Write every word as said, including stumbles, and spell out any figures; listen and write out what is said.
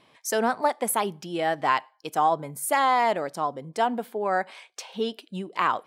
So don't let this idea that it's all been said or it's all been done before take you out.